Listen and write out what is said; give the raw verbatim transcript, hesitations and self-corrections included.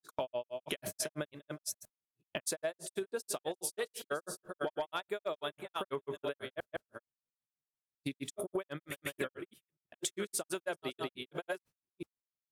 called Gethsemane, and said to the disciples, "Sit here while I go and pray over there." He took with him thirty and two sons of Zebedee,